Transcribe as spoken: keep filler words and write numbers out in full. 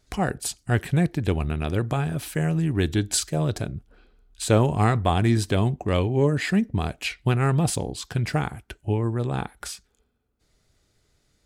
parts are connected to one another by a fairly rigid skeleton, so our bodies don't grow or shrink much when our muscles contract or relax.